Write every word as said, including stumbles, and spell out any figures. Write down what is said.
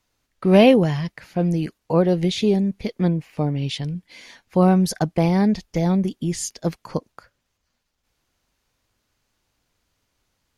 Greywacke from the Ordovician-Pitman Formation forms a band down the east of Cook.